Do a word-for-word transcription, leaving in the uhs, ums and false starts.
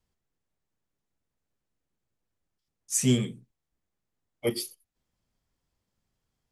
Sim. Pode-